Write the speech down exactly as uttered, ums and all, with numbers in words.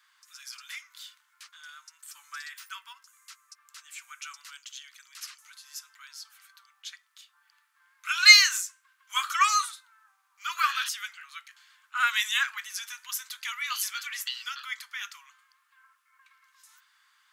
There's a link um, for my leaderboard, and if you watch Java on N G G you can win some pretty decent prize, so feel free to check. Please! We're close? No, we're not even close, okay. I mean, yeah, we need the ten percent to carry or this battle is not going to pay at all.